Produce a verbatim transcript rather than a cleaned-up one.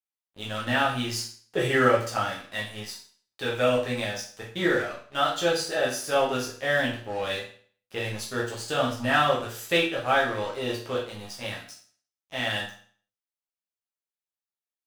You know, now he's the hero of time, and he's developing as the hero, not just as Zelda's errand boy getting the spiritual stones. Now the fate of Hyrule is put in his hands. And